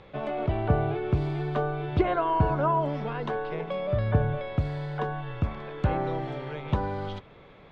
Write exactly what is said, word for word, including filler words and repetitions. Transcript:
Get on home while you can.